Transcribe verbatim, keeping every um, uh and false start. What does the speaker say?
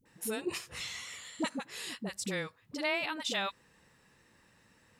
That's true. Today on the show...